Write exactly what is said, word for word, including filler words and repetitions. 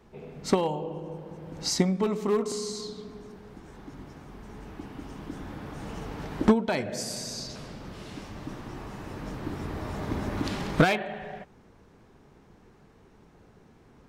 So simple fruits, two types, right?